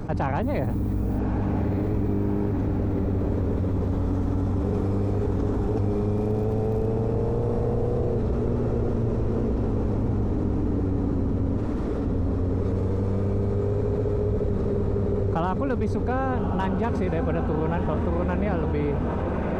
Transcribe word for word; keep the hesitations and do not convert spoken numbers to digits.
acaranya ya. Kalau aku lebih suka nanjak sih daripada turunan. Kalau turunannya lebih